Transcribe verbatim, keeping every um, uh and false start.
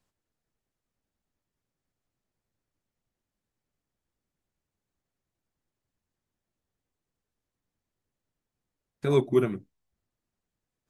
Que loucura, mano.